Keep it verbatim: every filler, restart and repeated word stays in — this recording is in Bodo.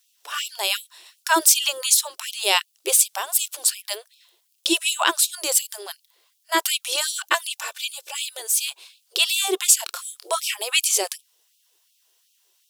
फाहामनायाव काउन्सिलिंनि समफारिया बेसेबां जाफुंसारदों? गिबियाव आं सन्देह जादोंमोन, नाथाय बियो आंनि फाफ्लिनिफ्राय मोनसे गिलिर बेसादखौ बोखारनाय बायदि जादों।